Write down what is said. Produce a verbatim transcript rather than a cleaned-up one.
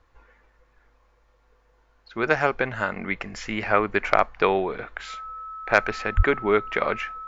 So with a helping hand we can see how the trapdoor works. Pepper said, "Good work, George."